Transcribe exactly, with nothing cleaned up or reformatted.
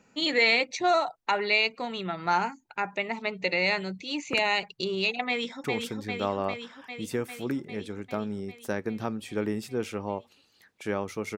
Y de hecho, hablé con mi mamá, apenas me enteré de la noticia, y ella me dijo, me 申 dijo, 请 me 到 dijo, 了 me dijo, me 一 dijo, 些 me 福 dijo, 利， me 也就 dijo, 是 me 当 dijo, 你 me 在 dijo, 跟 me 他们 dijo, 取得 me 联系 dijo. 的时候，只要说是